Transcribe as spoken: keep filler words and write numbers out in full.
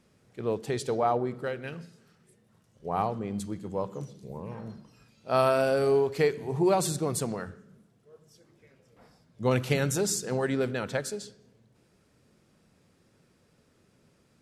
Get a little taste of Wow Week right now. Wow means week of welcome. Wow. Uh, okay, who else is going somewhere? Going to Kansas. And where do you live now? Texas?